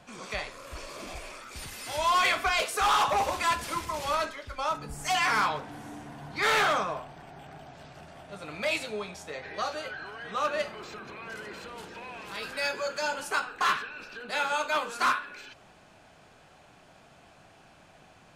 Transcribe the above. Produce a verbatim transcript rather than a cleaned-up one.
Okay. Oh, your face! Oh, got two for one. Drift him up and sit down. Yeah! That's an amazing wing stick. Love it. Love it. I ain't never gonna stop. Bah! Never gonna stop.